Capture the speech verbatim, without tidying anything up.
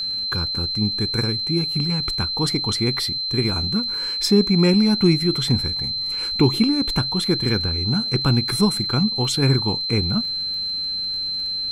κατά την τετραετία χίλια επτακόσια είκοσι έξι τριάντα σε επιμέλεια του ίδιου του συνθέτη. Το χίλια επτακόσια τριάντα ένα επανεκδόθηκαν ως έργο ένα